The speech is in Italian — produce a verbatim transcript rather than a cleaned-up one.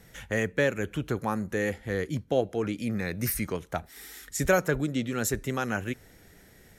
eh, per tutte quante eh, i popoli in difficoltà. Si tratta quindi di una settimana ricca